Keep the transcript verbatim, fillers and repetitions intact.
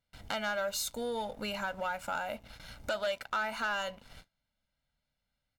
And at our school, we had Wi-Fi. But, like, I had